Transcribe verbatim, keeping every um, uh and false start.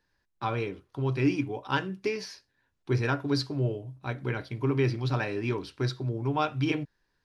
A ver, como te digo, antes, pues era como es como, ah, bueno, aquí en Colombia decimos a la de Dios, pues como uno más bien